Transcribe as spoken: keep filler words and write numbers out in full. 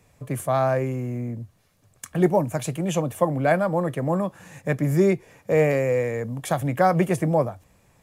τι φάει. Λοιπόν, θα ξεκινήσω με τη Φόρμουλα ένα μόνο και μόνο επειδή ε, ξαφνικά μπήκε στη μόδα.